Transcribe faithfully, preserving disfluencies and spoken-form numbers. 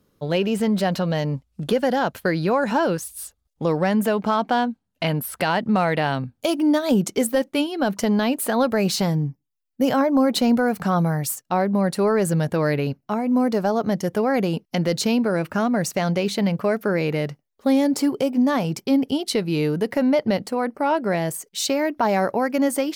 Ladies and gentlemen, give it up for your hosts, Lorenzo Papa and Scott Marta. Ignite is the theme of tonight's celebration. The Ardmore Chamber of Commerce, Ardmore Tourism Authority, Ardmore Development Authority, and the Chamber of Commerce Foundation Incorporated plan to ignite in each of you the commitment toward progress shared by our organization